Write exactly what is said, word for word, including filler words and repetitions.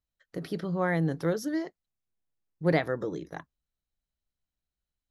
The people who are in the throes of it would ever believe that.